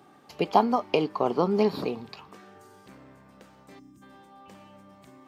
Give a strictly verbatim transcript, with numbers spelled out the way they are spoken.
respetando el cordón del centro.